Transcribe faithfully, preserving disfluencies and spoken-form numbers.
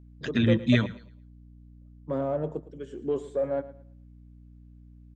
اللي كنت بتبيعه. ما انا كنت بش... بص انا